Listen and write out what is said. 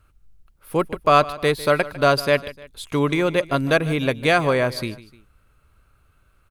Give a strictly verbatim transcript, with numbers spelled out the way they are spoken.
Footpath ਤੇ ਸੜਕ ਦਾ set studio ਦੇ ਅੰਦਰ ਹੀ ਲੱਗਿਆ ਹੋਇਆ ਸੀ.